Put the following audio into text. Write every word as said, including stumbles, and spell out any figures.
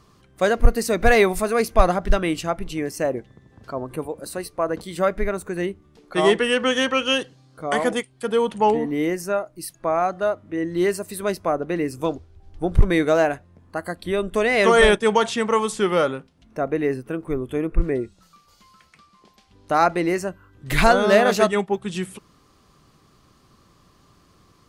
Faz a proteção aí. Pera aí, eu vou fazer uma espada rapidamente, rapidinho, é sério. Calma, que eu vou... É só a espada aqui, já vai pegando as coisas aí. Calma. Peguei, peguei, peguei, peguei. Calma. Ai, cadê, cadê o outro baú? Beleza, espada, beleza, fiz uma espada, beleza, vamos. Vamos pro meio, galera. Taca aqui, eu não tô nem aí. Tô aí, eu tenho botinha pra você, velho. Tá, beleza, tranquilo, tô indo pro meio. Tá, beleza. Galera, ah, já... peguei um pouco de...